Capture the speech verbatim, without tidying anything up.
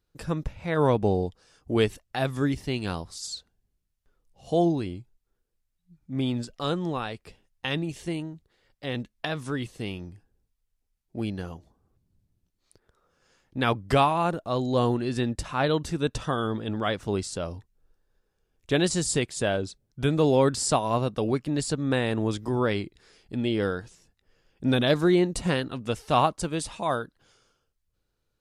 comparable with everything else. Holy means unlike anything and everything we know. Now, God alone is entitled to the term, and rightfully so. Genesis six says, "Then the Lord saw that the wickedness of man was great in the earth, and that every intent of the thoughts of his heart